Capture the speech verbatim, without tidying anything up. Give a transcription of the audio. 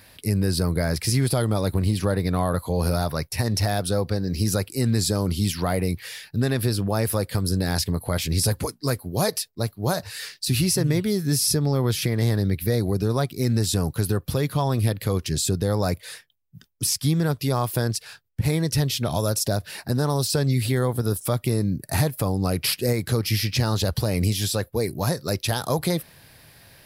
in the zone, guys, because he was talking about like when he's writing an article, he'll have like ten tabs open and he's like in the zone, he's writing. And then if his wife like comes in to ask him a question, he's like, what, like what, like what? So he said maybe this is similar with Shanahan and McVay, where they're like in the zone because they're play calling head coaches. So they're like scheming up the offense, paying attention to all that stuff. And then all of a sudden you hear over the fucking headphone, like, hey coach, you should challenge that play. And he's just like, wait, what? Like chat. Okay.